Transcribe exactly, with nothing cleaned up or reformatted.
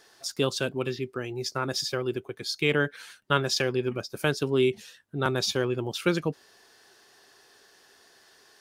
skill set? What does he bring? He's not necessarily the quickest skater, not necessarily the best defensively, not necessarily the most physical.